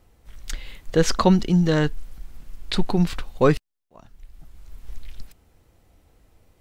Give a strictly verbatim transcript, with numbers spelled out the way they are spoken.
Das kommt in der Zukunft häufig vor.